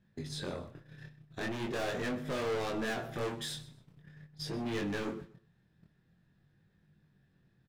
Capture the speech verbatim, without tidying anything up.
So I need uh, info on that, folks. Send me a note.